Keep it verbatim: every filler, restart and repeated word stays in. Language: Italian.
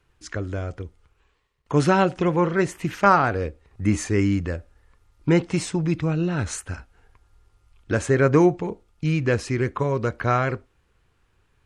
scaldato. Cos'altro vorresti fare? Disse Ida. Metti subito all'asta. La sera dopo Ida si recò da Carp